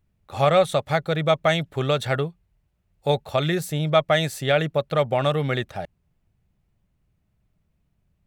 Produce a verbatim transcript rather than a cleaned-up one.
ଘର ସଫା କରିବା ପାଇଁ ଫୁଲଝାଡ଼ୁ, ଓ ଖଲି ସିଇଁବା ପାଇଁ ଶିଆଳିପତ୍ର ବଣରୁ ମିଳିଥାଏ ।